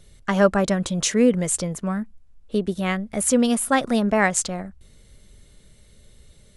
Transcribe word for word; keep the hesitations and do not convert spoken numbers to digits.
"I hope I don't intrude, Miss Dinsmore," he began, assuming a slightly embarrassed air.